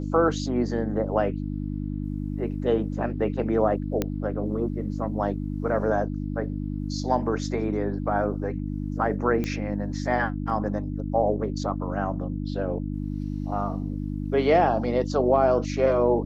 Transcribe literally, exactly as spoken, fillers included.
first season that like they they can they can be like oh, like awakened from like whatever that like slumber state is by like vibration and sound, and then it all wakes up around them. So, um, but yeah, I mean, it's a wild show.